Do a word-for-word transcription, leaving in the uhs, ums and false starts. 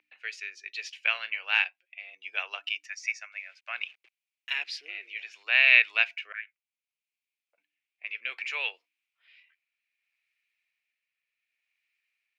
versus it just fell in your lap and you got lucky to see something that was funny. Absolutely. And you're just led left to right. And you have no control.